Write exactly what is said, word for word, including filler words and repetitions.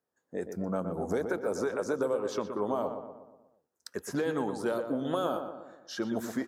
תמונה מעוותת, אז זה דבר ראשון, כלומר, אצלנו זה האומה שמופיע,